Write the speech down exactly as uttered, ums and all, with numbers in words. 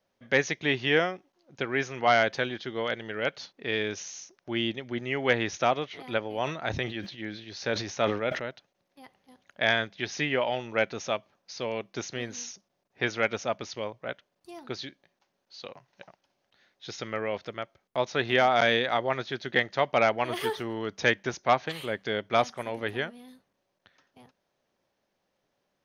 Basically here, the reason why I tell you to go enemy red is we we knew where he started, yeah. level one. I think you, you you said he started red, right? Yeah, yeah. And you see your own red is up, so this means mm-hmm. his red is up as well, right? Yeah. Because you, so yeah, just a mirror of the map. Also here, I I wanted you to gank top, but I wanted you to take this pathing, like the blast cone over here. Yeah.